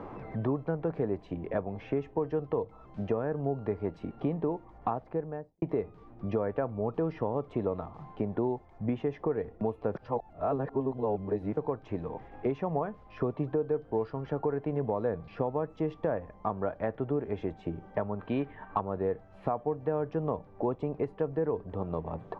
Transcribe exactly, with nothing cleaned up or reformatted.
দুর্দান্ত খেলেছি এবং শেষ পর্যন্ত জয়ের মুখ দেখেছি। কিন্তু আজকের ম্যাচটিতে জয়টা মোটেও সহজ ছিল না, কিন্তু বিশেষ করে মুস্তাফিজ করছিল। এই সময় সতীর্থদের প্রশংসা করে তিনি বলেন, সবার চেষ্টায় আমরা এতদূর এসেছি, এমনকি আমাদের সাপোর্ট দেওয়ার জন্য কোচিং স্টাফদেরও ধন্যবাদ।